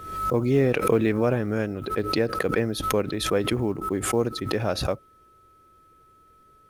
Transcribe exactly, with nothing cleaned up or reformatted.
Ogier oli varem öelnud, et jätkab M-spordis vaid juhul, kui Fordi tehas hakkab